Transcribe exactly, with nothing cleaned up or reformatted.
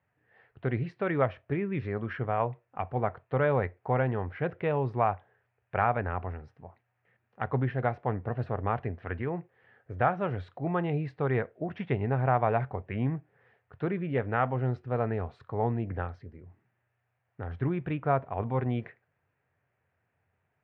ktorý históriu až príliš zjednodušoval a podľa ktorého je koreňom všetkého zla práve náboženstvo. Ako by však aspoň profesor Martin tvrdil, zdá sa, že skúmanie histórie určite nenahráva ľahko tým, ktorí vidia v náboženstve len jeho sklony k násiliu. Náš druhý príklad a odborník